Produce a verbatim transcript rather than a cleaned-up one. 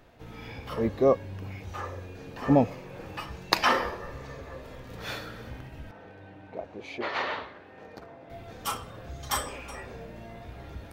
Wake up. Come on. Got this shit.